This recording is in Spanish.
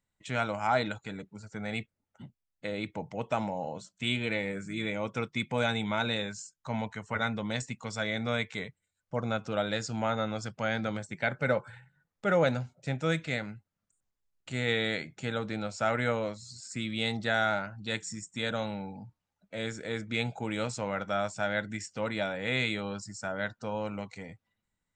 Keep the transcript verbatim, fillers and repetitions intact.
hecho ya los hay, los que le puse a tener hip- eh, hipopótamos, tigres y de otro tipo de animales como que fueran domésticos, sabiendo de que por naturaleza humana no se pueden domesticar, pero, pero bueno, siento de que, que, que los dinosaurios, si bien ya, ya existieron, es, es bien curioso, ¿verdad? Saber de historia de ellos y saber todo lo que